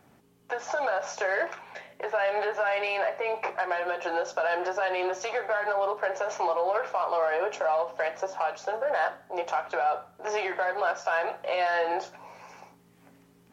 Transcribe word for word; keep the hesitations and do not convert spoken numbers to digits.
this semester is I'm designing, I think I might have mentioned this, but I'm designing The Secret Garden of Little Princess and Little Lord Fauntleroy, which are all Frances Hodgson Burnett. And you talked about The Secret Garden last time, and